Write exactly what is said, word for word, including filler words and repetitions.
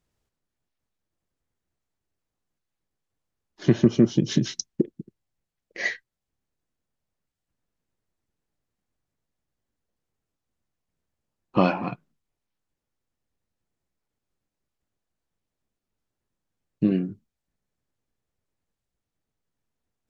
はいはい。うん。